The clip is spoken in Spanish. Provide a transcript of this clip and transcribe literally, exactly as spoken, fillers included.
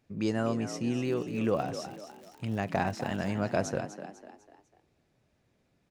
Viene a domicilio y lo hace. En la casa, en la misma casa.